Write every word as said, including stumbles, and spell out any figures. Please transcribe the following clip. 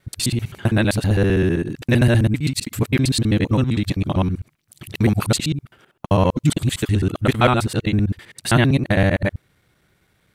Han havde en vis forbindelse med undervisning om demokrati og ytringsfrihed, og det var altså en samling af